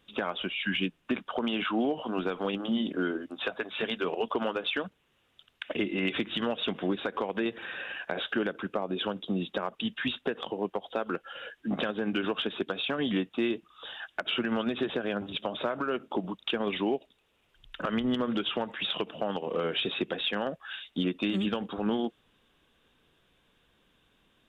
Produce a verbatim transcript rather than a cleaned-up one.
à ce sujet dès le premier jour. Nous avons émis euh, une certaine série de recommandations. Et, et effectivement, si on pouvait s'accorder à ce que la plupart des soins de kinésithérapie puissent être reportables une quinzaine de jours chez ces patients, il était absolument nécessaire et indispensable qu'au bout de quinze jours, un minimum de soins puisse reprendre euh, chez ces patients. Il était mmh. évident pour nous